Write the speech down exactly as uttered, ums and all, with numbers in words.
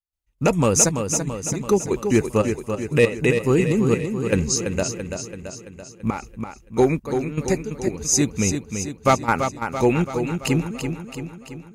Đắp mở sắc những cơ hội tuyệt vời để đến với những người cần sự đợi. Bạn cũng cũng thách thức riêng mình và bạn cũng cũng kiếm kiếm kiếm kiếm